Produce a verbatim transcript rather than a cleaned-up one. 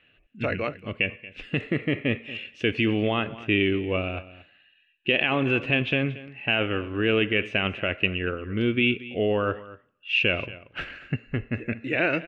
Sorry, go on. Okay. So if you want to uh, get Alan's attention, have a really good soundtrack in your movie or show. Yeah.